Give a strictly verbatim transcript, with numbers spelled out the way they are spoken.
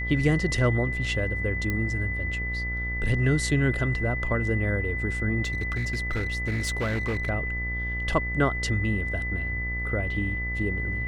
He began to tell Montfichet of their doings and adventures, but had no sooner come to that part of the narrative referring to the prince's purse than the squire broke out. "Talk not to me of that man," cried he, vehemently.